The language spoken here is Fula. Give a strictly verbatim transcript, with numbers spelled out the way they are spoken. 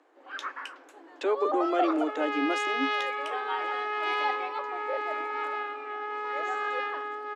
Togo ɗo mari motaji masin.